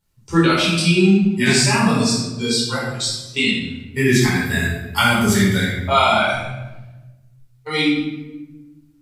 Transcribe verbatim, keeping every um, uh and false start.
production team. Yeah. The sound on this this record is thin. It is kind of thin. I have the same thing. Uh, I mean,